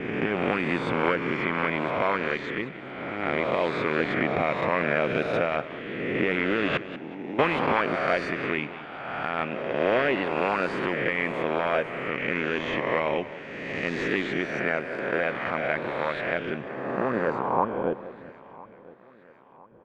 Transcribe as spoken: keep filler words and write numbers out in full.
He's what was he when he was calling Rigsby. I mean, also Rigsby part wrong now, but uh, yeah, he really. One point was basically um, why did Warner still banned for life from any leadership role, and Steve Smith is now allowed to come back as vice captain. Warner has a point, but